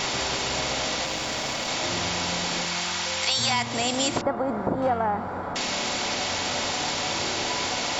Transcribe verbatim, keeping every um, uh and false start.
Приятное место будет дело.